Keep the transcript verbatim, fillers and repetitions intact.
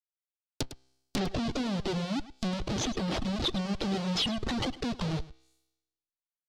Le canton de Denis a passé en France une autorisation préfectorale.